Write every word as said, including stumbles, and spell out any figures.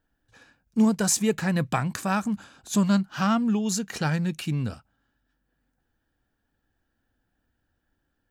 Nur dass wir keine Bank waren, sondern harmlose kleine Kinder.